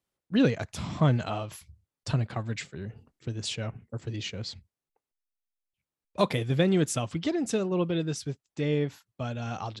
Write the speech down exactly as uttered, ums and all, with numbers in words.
really a ton of ton of coverage for for this show or for these shows. Okay, the venue itself. We get into a little bit of this with Dave, but uh, I'll just